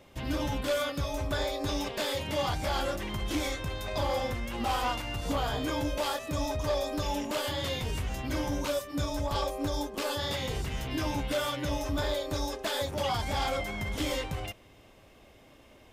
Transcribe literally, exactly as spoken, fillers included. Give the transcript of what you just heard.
New girl, new man, new things, boy, I gotta get on my grind. New watch, new clothes, new rings, new whip, new house, new bling. New girl, new man, new things, boy, I gotta get